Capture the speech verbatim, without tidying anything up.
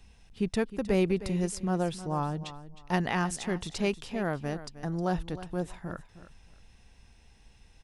He took the baby to his mother's lodge and asked her to take care of it and left it with her.